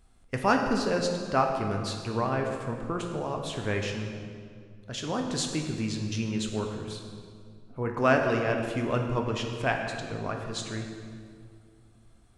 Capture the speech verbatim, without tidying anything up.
If I possessed documents derived from personal observation, I should like to speak of these ingenious workers. I would gladly add a few unpublished facts to their life history.